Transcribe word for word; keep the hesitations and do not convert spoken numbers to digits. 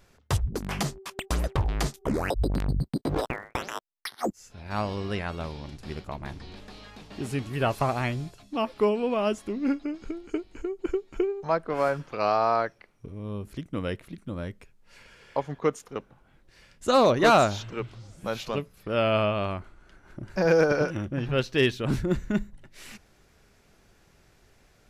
Hallo und willkommen. Wir sind wieder vereint. Marco, wo warst du? Marco war in Prag. Oh, flieg nur weg, flieg nur weg. Auf dem Kurztrip. So, ja. Kurzstrip. Nein, Strip. Ja. Ich verstehe schon.